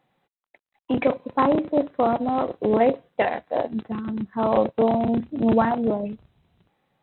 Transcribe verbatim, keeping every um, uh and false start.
It occupies the former Leicester Downhill Rowing Wembley.